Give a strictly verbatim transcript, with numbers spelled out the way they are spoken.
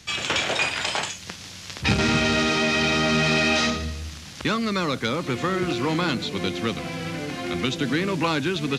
Young America prefers romance with its rhythm, and Mister Green obliges with the